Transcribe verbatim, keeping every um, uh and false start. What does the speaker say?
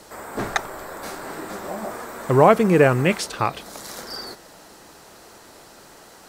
Arriving at our next hut,